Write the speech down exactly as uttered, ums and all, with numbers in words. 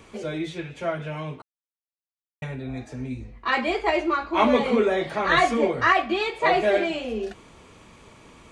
So you should have tried your own handing it to me. I did taste my Kool-Aid. I'm a Kool-Aid connoisseur. I did, I did taste okay. it.